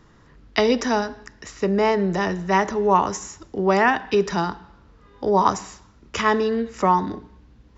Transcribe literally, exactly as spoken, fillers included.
It seemed that was where it was coming from.